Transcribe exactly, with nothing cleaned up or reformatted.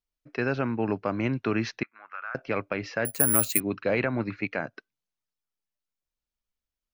Té desenvolupament turístic moderat i el paisatge no ha sigut gaire modificat.